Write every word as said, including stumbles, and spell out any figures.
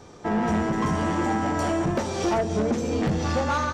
I dream